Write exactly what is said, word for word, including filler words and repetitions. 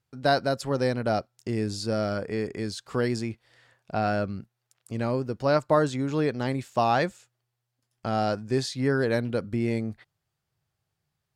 that that's where they ended up is uh, is crazy. Um, you know, the playoff bar is usually at ninety-five. Uh, this year it ended up being